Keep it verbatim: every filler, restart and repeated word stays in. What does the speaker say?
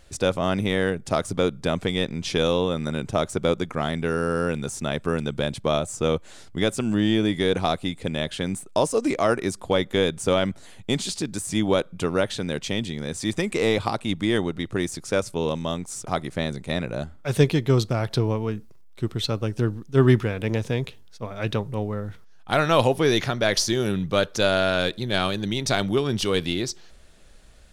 stuff on here. It talks about dumping it and chill, and then it talks about the grinder and the sniper and the bench boss. So we got some really good hockey connections. Also, the art is quite good, so I'm interested to see what direction they're changing this. Do you think a hockey beer would be pretty successful amongst hockey fans in Canada? I think it goes back to what we, Cooper said, like they're they're rebranding, I think. So I don't know where. I don't know. Hopefully they come back soon, but uh, you know, in the meantime, we'll enjoy these.